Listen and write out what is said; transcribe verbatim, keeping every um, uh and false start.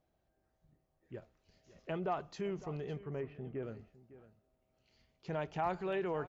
Yeah. M dot two from the information given. Can I calculate or